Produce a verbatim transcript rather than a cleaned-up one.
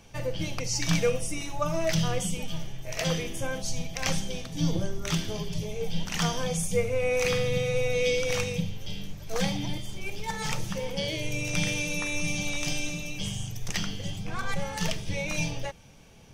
I think that she don't see what I see. Every time she asks me, do I look okay? I say, when I see your face, it's not a thing that